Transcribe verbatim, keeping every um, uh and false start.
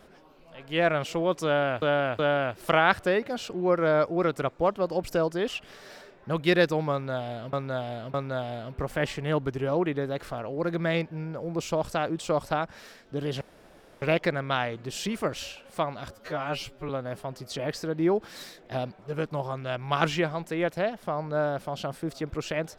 Ik heb een soort uh, uh, uh, vraagtekens over, uh, over het rapport wat opgesteld is. Nu gaat het om een, uh, een, uh, een, uh, een professioneel bureau die dit ook voor andere gemeenten onderzocht heeft, uitzocht heeft. Er is een rekenen met de cijfers van acht kaaspelen en van iets extra deal. Um, er wordt nog een uh, marge gehanteerd hè, van, uh, van zo'n vijftien procent.